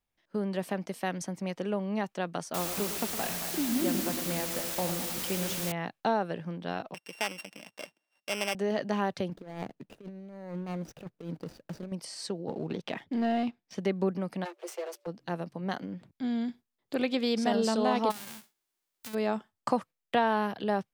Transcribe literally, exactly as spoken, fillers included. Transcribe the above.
hundrafemtiofem centimeter långa att drabbas av blodproppar mm. jämfört med om kvinnor som är över hundraåttiofem centimeter. Jag menar, det, det här tänker jag, kvinnor och manskropp är inte, alltså de är inte så olika. Nej. Så det borde nog kunna appliceras på, även på män. Mm. Då lägger vi i mellanläget. Och jag. Korta löp,